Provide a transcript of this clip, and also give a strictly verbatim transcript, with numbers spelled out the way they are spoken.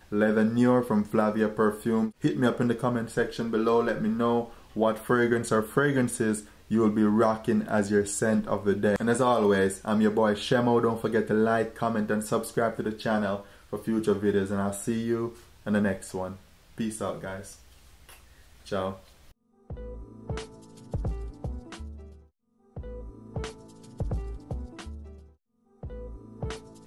Leather from Flavia Perfume. Hit me up in the comment section below. Let me know what fragrance or fragrances you will be rocking as your scent of the day. And as always, I'm your boy Shemo. Don't forget to like, comment, and subscribe to the channel for future videos. And I'll see you in the next one. Peace out, guys. Ciao.